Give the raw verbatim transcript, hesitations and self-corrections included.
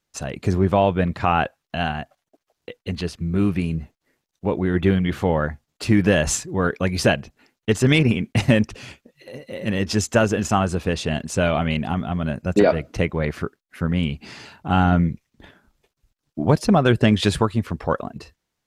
site, because we've all been caught uh, in just moving what we were doing before to this, where, like you said, it's a meeting and and it just doesn't, it's not as efficient. So, I mean, I'm, I'm going to, that's yeah. a big takeaway for, for me. Um, what's some other things just working from Portland?